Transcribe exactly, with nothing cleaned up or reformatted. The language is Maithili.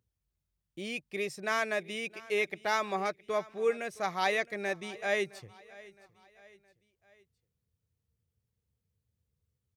ई कृष्णा नदीक एक टा महत्वपूर्ण सहायक नदी अछि।